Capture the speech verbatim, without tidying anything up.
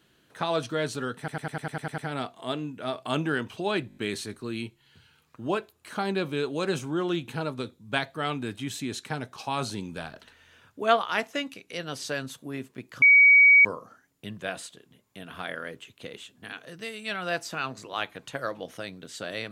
college grads that are kind of un, uh, underemployed, basically, what kind of what is really kind of the background that you see is kind of causing that? Well, I think in a sense we've become over-invested in higher education. Now, you know, that sounds like a terrible thing to say.